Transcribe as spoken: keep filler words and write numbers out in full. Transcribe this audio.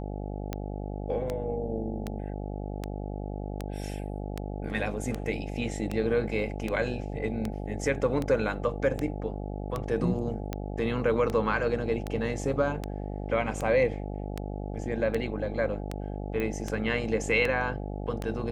Oh, me la pusiste difícil. Yo creo que es que igual en, en cierto punto en las dos perdís, po. Ponte tú, tenías un recuerdo malo que no querís que nadie sepa, lo van a saber. Si en la película, claro. Pero ¿y si soñáis lesera? Ponte tú que